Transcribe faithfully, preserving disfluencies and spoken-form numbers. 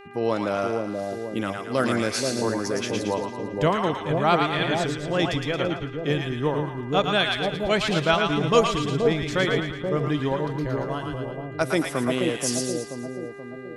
and, uh, you know, learning this organization as well. Darnold and Robbie Anderson played together in New York. Up next, a question about the emotions of being traded from New York to Carolina. I think for me, it's